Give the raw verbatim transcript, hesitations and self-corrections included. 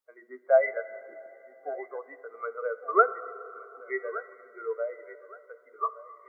les détails, là, pour aujourd'hui, ça nous mènerait un peu loin, mais vous pouvez la de l'oreille facilement.